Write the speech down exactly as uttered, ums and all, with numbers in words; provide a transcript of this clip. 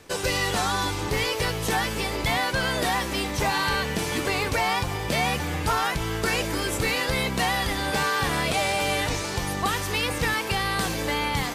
You've been on pickup truck and never let me drive. You be redneck, heartbreak who's really better lying. Watch me strike out mad.